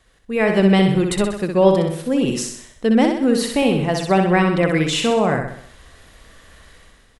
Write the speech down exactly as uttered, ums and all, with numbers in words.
We are the men who took the golden fleece, the men whose fame has run round every shore.